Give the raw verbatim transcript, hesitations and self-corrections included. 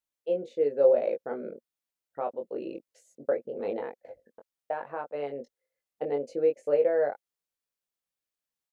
inches away from probably breaking my neck. That happened. And then two weeks later,